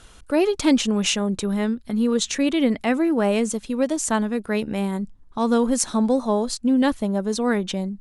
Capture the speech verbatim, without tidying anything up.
Great attention was shown to him, and he was treated in every way as if he were the son of a great man, although his humble host knew nothing of his origin.